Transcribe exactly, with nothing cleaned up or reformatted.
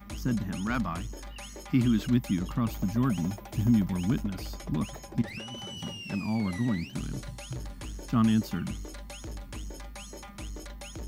said to him, "Rabbi, he who is with you across the Jordan, to whom you bore witness, look, he is baptizing, and all are going to him." John answered,